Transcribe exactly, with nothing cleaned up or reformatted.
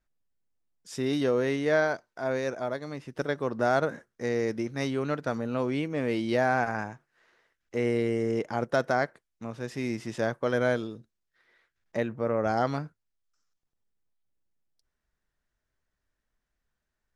Sí, yo veía, a ver, ahora que me hiciste recordar, eh, Disney Junior también lo vi, me veía eh, Art Attack, no sé si, si sabes cuál era el, el programa.